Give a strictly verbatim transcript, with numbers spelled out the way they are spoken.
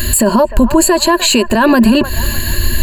सह फुफ्फुसाच्या क्षेत्रामधील